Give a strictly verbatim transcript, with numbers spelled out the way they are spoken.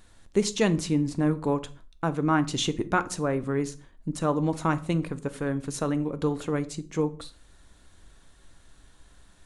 This gentian's no good. I've a mind to ship it back to Avery's and tell them what I think of the firm for selling adulterated drugs.